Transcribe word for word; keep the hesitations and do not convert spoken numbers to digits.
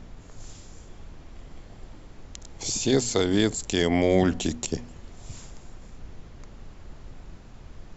все советские мультики